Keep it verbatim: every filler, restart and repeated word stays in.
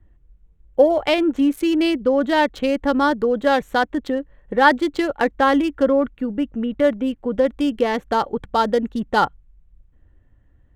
ओऐन्नजीसी ने दो ज्हार छे थमां दो ज्हार सत्त च राज्य च अठताली करोड़ क्यूबिक मीटर दी कुदरती गैस दा उत्पादन कीता।